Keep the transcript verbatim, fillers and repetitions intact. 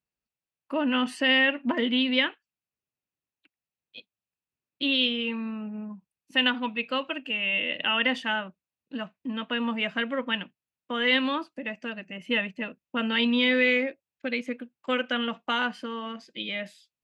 conocer Valdivia. Y, mm, se nos complicó porque ahora ya los no podemos viajar, pero bueno, podemos, pero esto que te decía, ¿viste? Cuando hay nieve, por ahí se c cortan los pasos y es